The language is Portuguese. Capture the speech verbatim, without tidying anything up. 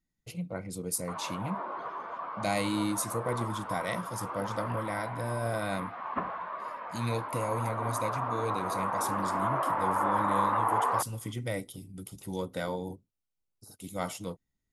para resolver certinho. Daí, se for para dividir tarefa, você pode dar uma olhada em hotel em alguma cidade boa. Daí você vai me passando os links, daí eu vou olhando e vou te passando feedback do que, que o hotel, do que, que eu acho do